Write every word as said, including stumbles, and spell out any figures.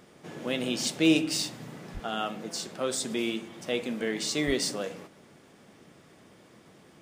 When he speaks, um, it's supposed to be taken very seriously.